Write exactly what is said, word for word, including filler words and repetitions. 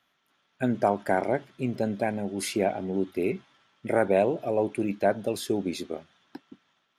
En tal càrrec intentà negociar amb Luter, rebel a l'autoritat del seu bisbe.